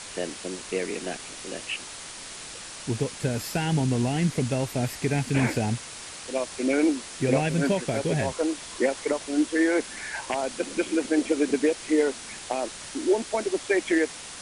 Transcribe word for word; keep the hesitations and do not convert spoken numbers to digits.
then from the theory of natural selection. We've got uh, Sam on the line from Belfast. Good afternoon, Sam. Good afternoon. You're good live and talk back. Go ahead. Hawkins. Yes, good afternoon to you. Uh, just, just listening to the debate here. Uh, one point I would say to you,